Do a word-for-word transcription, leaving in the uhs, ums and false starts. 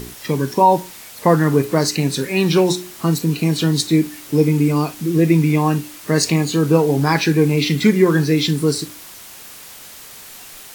October twelfth. Partnered with Breast Cancer Angels, Huntsman Cancer Institute, Living Beyond, Living Beyond Breast Cancer. Bill will match your donation to the organizations listed